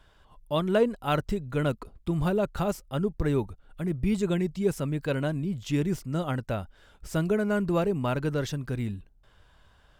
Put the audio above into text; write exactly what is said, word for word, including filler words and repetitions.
Online आर्थिक गणक तुम्हाला खास अनुप्रयोग आणि बीजगणितीय समीकरणांनी जेरीस न आणता, संगणनांद्वारे मार्गदर्शन करील.